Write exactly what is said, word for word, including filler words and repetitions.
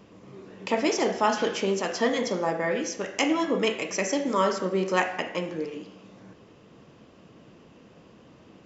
cafes and fast food chains are turned into libraries where anyone who make excessive noise will be glared at angrily